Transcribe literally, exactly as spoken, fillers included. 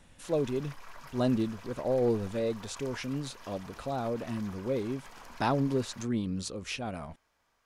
floated, blended with all the vague distortions of the cloud and the wave, boundless dreams of shadow.